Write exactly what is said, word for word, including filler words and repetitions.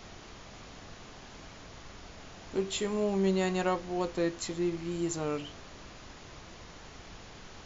почему у меня не работает телевизор